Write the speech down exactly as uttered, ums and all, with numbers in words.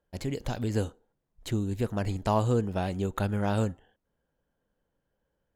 chiếc điện thoại bây giờ, trừ cái việc màn hình to hơn và nhiều camera hơn.